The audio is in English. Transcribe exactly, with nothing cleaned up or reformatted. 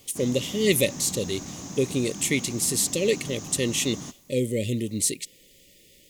from the HiVet study looking at treating systolic hypertension over one hundred sixty